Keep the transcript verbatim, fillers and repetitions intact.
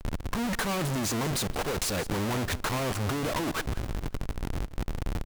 Who would carve these lumps of quartzite when one could carve good oak?